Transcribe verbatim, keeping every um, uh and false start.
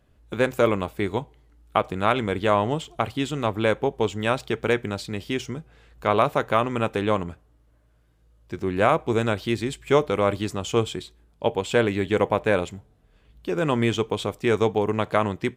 Δεν θέλω να φύγω. Απ' την άλλη μεριά όμως, αρχίζω να βλέπω πως μιας και πρέπει να συνεχίσουμε, καλά θα κάνουμε να τελειώνουμε. Τη δουλειά που δεν αρχίζεις, πιότερο αργείς να σώσεις, όπως έλεγε ο γεροπατέρας μου. Και δεν νομίζω πως αυτοί εδώ μπορούν να κάνουν τίποτα